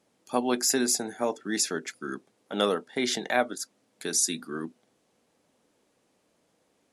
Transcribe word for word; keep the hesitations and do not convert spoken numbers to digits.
Public Citizen Health Research Group, another patient advocacy group.